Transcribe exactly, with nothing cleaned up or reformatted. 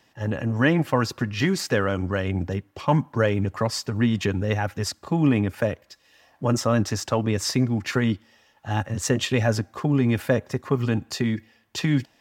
And, and rainforests produce their own rain. They pump rain across the region. They have this cooling effect. One scientist told me a single tree uh, essentially has a cooling effect equivalent to two